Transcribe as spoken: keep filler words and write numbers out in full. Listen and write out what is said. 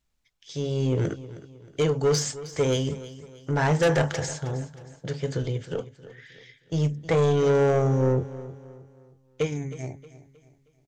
que eu gostei mais da adaptação do que do livro. E tenho é,